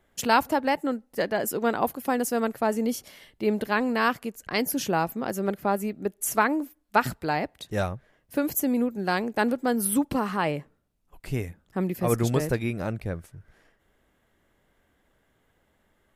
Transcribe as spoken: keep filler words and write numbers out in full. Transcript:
Schlaftabletten und da, da ist irgendwann aufgefallen, dass wenn man quasi nicht dem Drang nachgeht, einzuschlafen, also wenn man quasi mit Zwang wach bleibt, ja. fünfzehn Minuten lang, dann wird man super high. Okay. Haben die festgestellt. Aber du musst dagegen ankämpfen.